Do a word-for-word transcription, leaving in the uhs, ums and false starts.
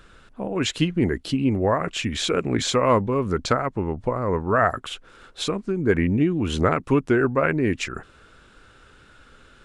Always keeping a keen watch, he suddenly saw above the top of a pile of rocks something that he knew was not put there by nature.